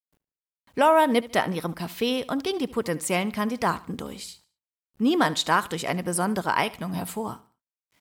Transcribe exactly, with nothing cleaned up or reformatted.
Laura nippte an ihrem Kaffee und ging die potenziellen Kandidaten durch. Niemand stach durch eine besondere Eignung hervor.